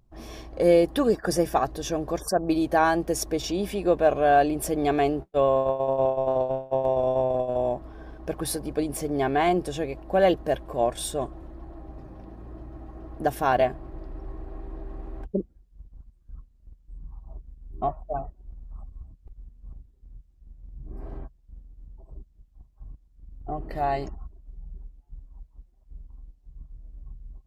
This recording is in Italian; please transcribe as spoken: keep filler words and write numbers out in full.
E tu che cosa hai fatto? C'è un corso abilitante specifico per l'insegnamento, per questo tipo di insegnamento? Cioè, che- qual è il percorso da fare? Ok. Ok.